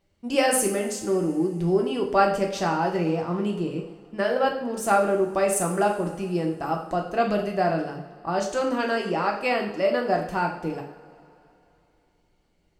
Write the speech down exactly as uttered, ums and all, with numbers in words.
India ಸಿಮೆಂಟ್ಸ್‌ನೋರು Dhoni ಉಪಾಧ್ಯಕ್ಷ ಆದ್ರೆ ಅವ್ನಿಗೆ ನಲವತ್ಮೂರು ಸಾವಿರ ರೂಪಾಯಿ ಸಂಬ್ಳ ಕೊಡ್ತೀವಿ ಅಂತ ಪತ್ರ ಬರ್ದಿದಾರಲ್ಲ, ಅಷ್ಟೊಂದ್ ಹಣ ಯಾಕೆ ಅಂತ್ಲೇ ನಂಗ್ ಅರ್ಥ ಆಗ್ತಿಲ್ಲ.